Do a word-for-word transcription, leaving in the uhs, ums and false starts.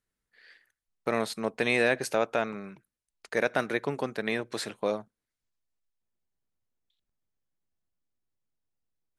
Pero no, no tenía idea que estaba tan, que era tan rico en contenido, pues el juego.